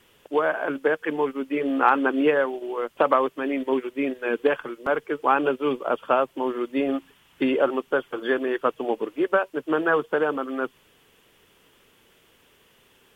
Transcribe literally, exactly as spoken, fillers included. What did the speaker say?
والباقي موجودين، عندنا مئة وسبعة وثمانين موجودين داخل المركز، وعندنا زوز أشخاص موجودين في المستشفى الجامعي فاطمة بورقيبة. نتمنى السلامة للناس.